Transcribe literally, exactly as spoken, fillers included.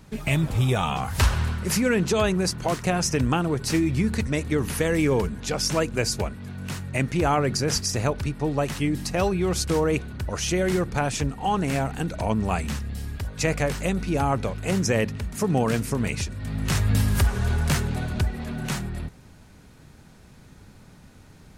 N P R. If you're enjoying this podcast in Manawatu, you could make your very own, just like this one. N P R exists to help people like you tell your story or share your passion on air and online. Check out n p r dot n z for more information.